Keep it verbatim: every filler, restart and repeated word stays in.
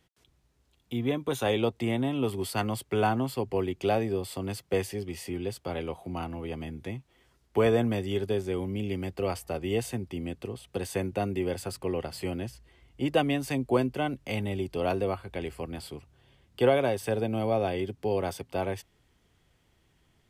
Y bien, pues ahí lo tienen, los gusanos planos o policládidos son especies visibles para el ojo humano, obviamente. Pueden medir desde un milímetro hasta diez centímetros, presentan diversas coloraciones y también se encuentran en el litoral de Baja California Sur. Quiero agradecer de nuevo a Dair por aceptar